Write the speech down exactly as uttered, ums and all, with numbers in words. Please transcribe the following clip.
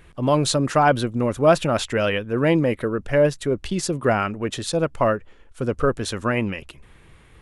Among some tribes of northwestern Australia, the rainmaker repairs to a piece of ground which is set apart for the purpose of rainmaking.